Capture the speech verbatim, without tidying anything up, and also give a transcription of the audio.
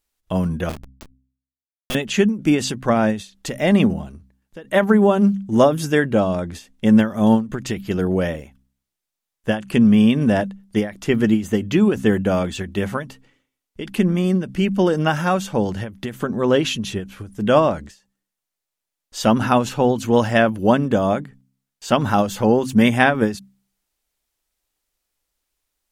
owned up. And it shouldn't be a surprise to anyone that everyone loves their dogs in their own particular way. That can mean that the activities they do with their dogs are different. It can mean the people in the household have different relationships with the dogs. Some households will have one dog. Some households may have as